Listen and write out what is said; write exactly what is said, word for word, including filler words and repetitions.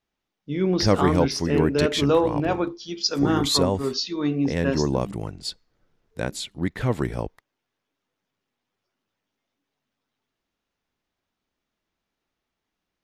You must recovery help for your addiction that love problem, never keeps a for man yourself from pursuing his and destiny. Your loved ones. That's recovery help.